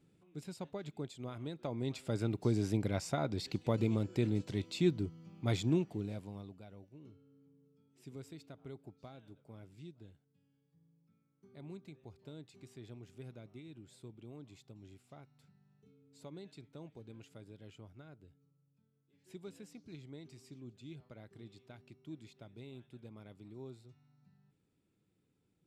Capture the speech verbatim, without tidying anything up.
Você só pode continuar mentalmente fazendo coisas engraçadas que podem mantê-lo entretido, mas nunca o levam a lugar algum. Se você está preocupado com a vida, é muito importante que sejamos verdadeiros sobre onde estamos de fato. Somente então podemos fazer a jornada. Se você simplesmente se iludir para acreditar que tudo está bem, tudo é maravilhoso,